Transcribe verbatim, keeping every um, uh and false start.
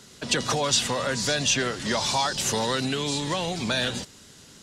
Your course for adventure, your heart for a new romance.